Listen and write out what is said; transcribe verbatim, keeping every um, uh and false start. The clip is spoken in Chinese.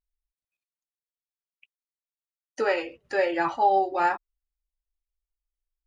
对对，然后我还